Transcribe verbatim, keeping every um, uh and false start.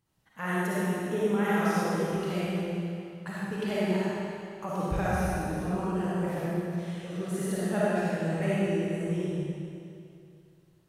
And um, in my household, it became I became that other person. If my mum and her boyfriend, it was my sister and her boyfriend and their baby, and then me.